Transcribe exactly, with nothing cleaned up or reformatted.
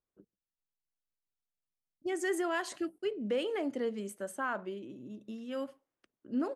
E às vezes eu acho que eu fui bem na entrevista, sabe? E, e eu não